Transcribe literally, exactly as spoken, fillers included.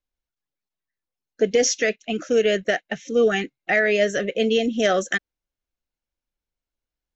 The district included the affluent areas of Indian Hills and